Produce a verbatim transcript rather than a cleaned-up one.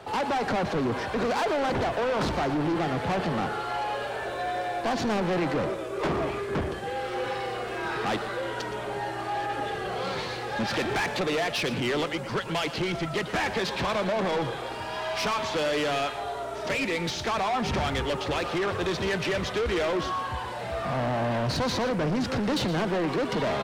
I buy a car for you because I don't like that oil spot you leave on the parking lot. That's not very good. I... Let's get back to the action here. Let me grit my teeth and get back as Kanemoto shots a uh, fading Scott Armstrong, it looks like, here at the Disney M G M Studios. Oh, so sorry, but his condition not very good today.